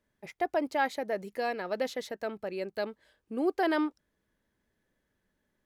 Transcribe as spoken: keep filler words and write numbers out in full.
अष्टपञ्चाशदधिक नवदशशतं पर्यन्तं नूतनं